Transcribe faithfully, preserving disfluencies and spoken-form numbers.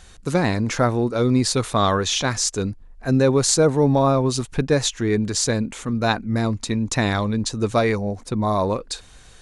The van travelled only so far as Shaston, and there were several miles of pedestrian descent from that mountain town into the Vale to Marlott.